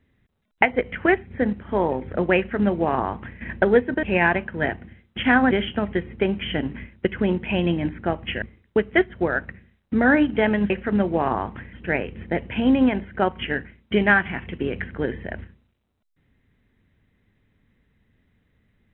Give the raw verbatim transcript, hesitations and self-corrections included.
As it twists and pulls away from the wall, Elizabeth's chaotic lip challenged additional distinction between painting and sculpture. With this work, Murray demonstrates from the wall that painting and sculpture do not have to be exclusive.